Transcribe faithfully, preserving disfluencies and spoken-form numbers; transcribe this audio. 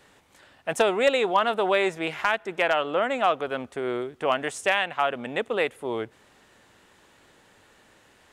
And so really one of the ways we had to get our learning algorithm to, to understand how to manipulate food